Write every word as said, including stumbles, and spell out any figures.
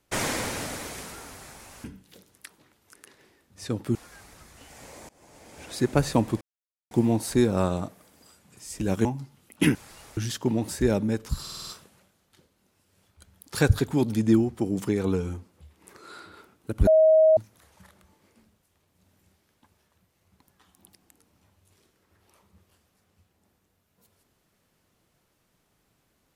Si on peut, je ne sais pas si on peut commencer à, si la réunion, juste commencer à mettre très très courte vidéo pour ouvrir le, la présentation.